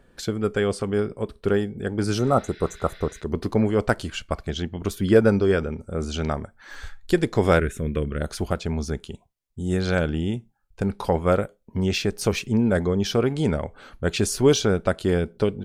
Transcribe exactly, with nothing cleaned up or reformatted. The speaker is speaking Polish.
krzywdę tej osobie, od której jakby zżynacie toczka w toczkę, bo tylko mówię o takich przypadkach, jeżeli po prostu jeden do jeden zżynamy. Kiedy covery są dobre, jak słuchacie muzyki? Jeżeli ten cover niesie coś innego niż oryginał. Bo jak się słyszy takie to,